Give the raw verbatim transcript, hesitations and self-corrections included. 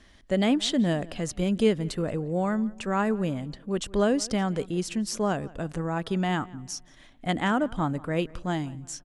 The name Chinook has been given to a warm, dry wind which blows down the eastern slope of the Rocky Mountains and out upon the Great Plains.